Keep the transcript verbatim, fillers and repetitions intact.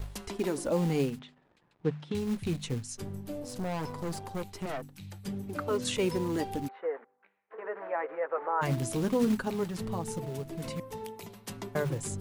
Tito's own age, with keen features, small, close-clipped head, and close-shaven lip and chin, giving the idea of a mind as little encumbered as possible with material. Nervous.